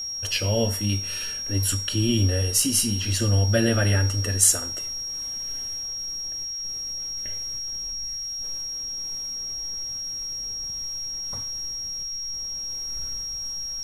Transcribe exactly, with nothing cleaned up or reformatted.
carciofi, le zucchine, sì sì, ci sono belle varianti interessanti.